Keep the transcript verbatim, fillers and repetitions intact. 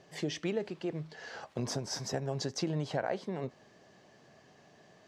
für Spieler gegeben und sonst, sonst werden wir unsere Ziele nicht erreichen. Und